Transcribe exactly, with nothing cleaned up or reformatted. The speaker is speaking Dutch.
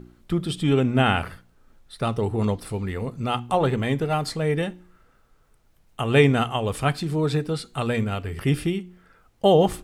toe te sturen naar, staat er gewoon op het formulier hoor, naar alle gemeenteraadsleden, alleen naar alle fractievoorzitters, alleen naar de Griffie, of